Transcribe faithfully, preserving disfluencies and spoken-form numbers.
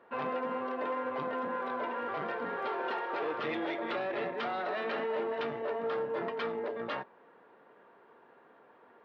दिल